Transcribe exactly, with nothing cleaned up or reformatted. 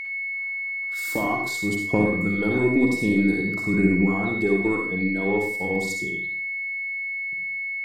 Fox was part of the memorable team that included Ron Gilbert and Noah Falstein.